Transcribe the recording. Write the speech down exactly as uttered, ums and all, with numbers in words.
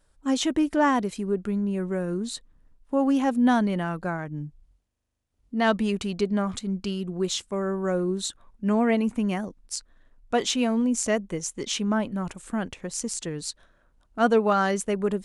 I should be glad if you would bring me a rose, for we have none in our garden." Now Beauty did not indeed wish for a rose, nor anything else, but she only said this that she might not affront her sisters, otherwise they would have